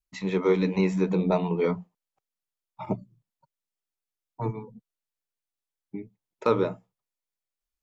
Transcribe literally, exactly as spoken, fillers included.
Bitince böyle ne izledim ben oluyor. Hı hı. Tabii.